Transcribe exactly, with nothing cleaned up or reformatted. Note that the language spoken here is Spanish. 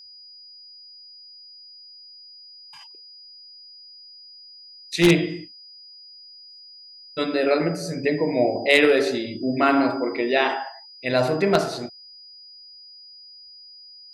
Sí, donde realmente se sentían como héroes y humanos, porque ya en las últimas